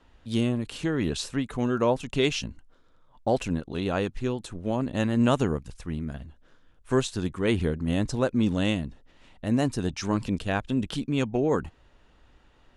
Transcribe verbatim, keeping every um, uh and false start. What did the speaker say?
began a curious three-cornered altercation. Alternately, I appealed to one and another of the three men, first to the gray-haired man to let me land, and then to the drunken captain to keep me aboard.